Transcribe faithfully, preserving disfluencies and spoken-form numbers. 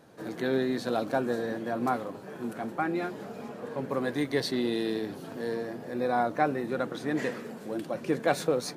El que hoy es el alcalde de, de Almagro. En campaña comprometí que si eh, él era alcalde y yo era presidente, o en cualquier caso, si